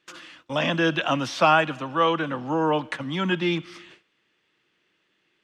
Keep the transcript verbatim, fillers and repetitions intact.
Landed on the side of the road in a rural community.